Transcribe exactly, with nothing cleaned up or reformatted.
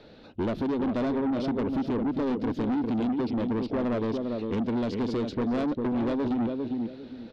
La feria contará con una superficie bruta de trece mil quinientos metros cuadrados, entre las que se expondrán unidades limitadas.